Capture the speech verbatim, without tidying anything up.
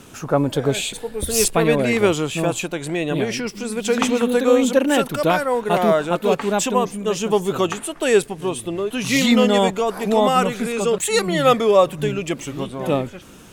szukamy czegoś to jest po prostu niesprawiedliwe, że świat no. się tak zmienia. My nie. się już przyzwyczailiśmy do, do tego, internetu, przed kamerą tak? grać, a tu, a tu, a tu trzeba na żywo wychodzić. Co to jest po prostu? No to zimno, zimno niewygodnie, komary gryzą. Przyjemnie nam było, a tutaj ludzie przychodzą. Tak.